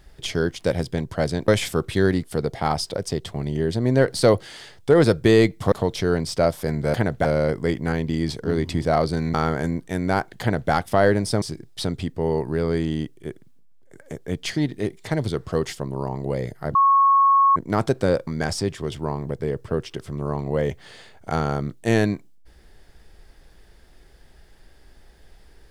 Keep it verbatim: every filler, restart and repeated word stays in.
church that has been present, push for purity for the past, I'd say twenty years. I mean, there, so there was a big culture and stuff in the kind of uh, late nineties, early two thousands, uh, and, and that kind of backfired in some, some people really, it, it, it treated, it kind of was approached from the wrong way. I, not that the message was wrong, but they approached it from the wrong way. Um, and